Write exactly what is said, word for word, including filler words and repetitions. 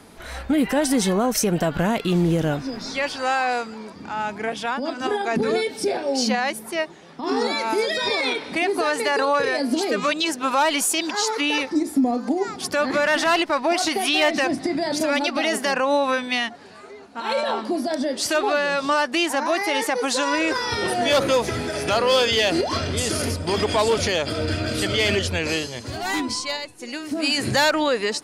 Ну и каждый желал всем добра и мира. Я желаю а, горожанам в новом году счастья, а, крепкого здоровья, чтобы у них сбывались все мечты, чтобы рожали побольше деток, чтобы они были здоровыми, а, чтобы молодые заботились о пожилых. Успехов, здоровья и благополучия в семье и личной жизни. Желаем счастья, любви, здоровья.